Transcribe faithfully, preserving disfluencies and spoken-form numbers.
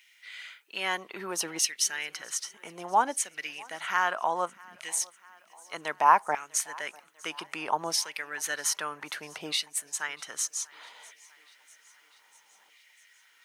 and who was a research scientist. And they wanted somebody that had all of this in their background so that they, they could be almost like a Rosetta Stone between patients and scientists.